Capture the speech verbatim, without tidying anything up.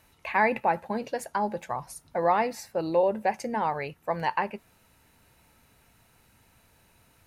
carried by Pointless Albatross, arrives for Lord Vetinari from the Agathocles.